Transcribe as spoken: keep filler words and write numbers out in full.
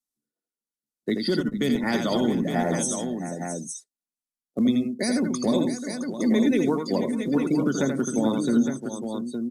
They should have been as owned as, as I mean, they were close. Yeah, maybe they were close. fourteen percent for Swanson.